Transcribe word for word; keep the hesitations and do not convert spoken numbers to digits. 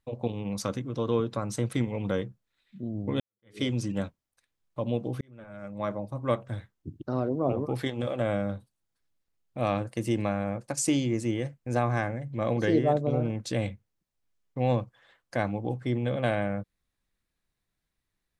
Không cùng sở thích của tôi tôi toàn xem phim của ông đấy. Cũng Ừ. như cái phim gì nhỉ, có một bộ phim là Ngoài vòng pháp luật này, Ờ, đúng rồi, đúng một rồi. bộ phim nữa là ờ, cái gì mà taxi cái gì ấy, giao hàng ấy mà ông Taxi đấy cũng Driver. ông trẻ, đúng rồi. Cả một bộ phim nữa là